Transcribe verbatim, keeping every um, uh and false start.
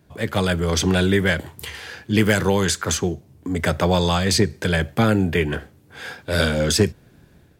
Eka levy on semmoinen live, live-roiskaisu, mikä tavallaan esittelee bändin. Sitten